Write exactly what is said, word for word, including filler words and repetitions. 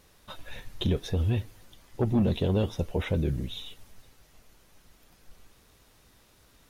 qui l'observait, au bout d'un quart d'heure s'approcha de lui.